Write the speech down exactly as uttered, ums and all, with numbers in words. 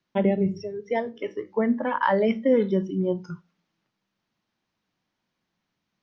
área residencial que se encuentra al este del yacimiento.